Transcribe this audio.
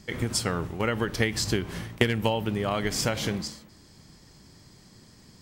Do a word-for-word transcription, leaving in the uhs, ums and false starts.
tickets or whatever it takes to get involved in the August sessions.